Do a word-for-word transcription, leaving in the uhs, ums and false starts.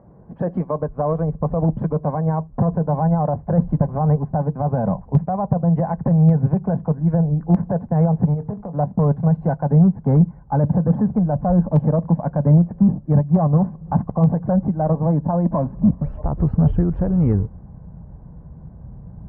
Sprzeciw wobec założeń sposobu przygotowania, procedowania oraz treści tzw. ustawy dwa zero. Ustawa ta będzie aktem niezwykle szkodliwym i uwsteczniającym nie tylko dla społeczności akademickiej, ale przede wszystkim dla całych ośrodków akademickich i regionów, a w konsekwencji dla rozwoju całej Polski. Status naszej uczelni jest